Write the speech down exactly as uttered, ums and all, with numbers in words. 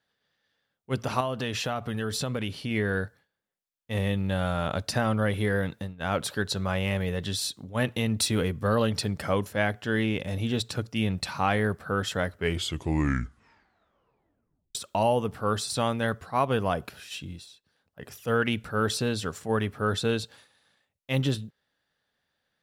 with the holiday shopping, there was somebody here in uh, a town right here in, in the outskirts of Miami that just went into a Burlington coat factory, and he just took the entire purse rack, basically. Just all the purses on there, probably like, sheesh, like thirty purses or forty purses, and just